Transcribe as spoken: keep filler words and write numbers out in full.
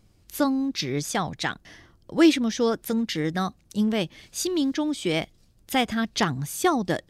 曾植校长。为什么说曾植呢？因为新民中学在他长校的